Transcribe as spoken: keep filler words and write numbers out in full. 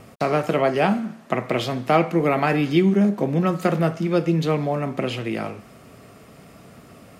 S'ha de treballar per presentar el programari lliure com una alternativa dins el món empresarial.